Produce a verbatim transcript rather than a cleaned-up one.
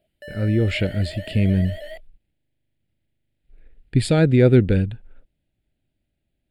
Alyosha as he came in. Beside the other bed,